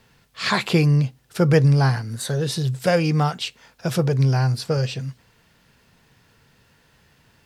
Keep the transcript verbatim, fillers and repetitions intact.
hacking Forbidden Lands. So this is very much a Forbidden Lands version.